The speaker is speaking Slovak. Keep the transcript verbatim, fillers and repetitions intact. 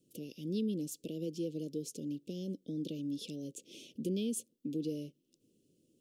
a nimi nás prevedie veľa dôstojný pán Ondrej Michalec. Dnes bude